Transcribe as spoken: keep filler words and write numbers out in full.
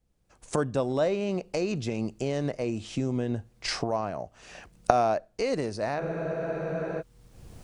for delaying aging in a human trial. Uh, it is ab-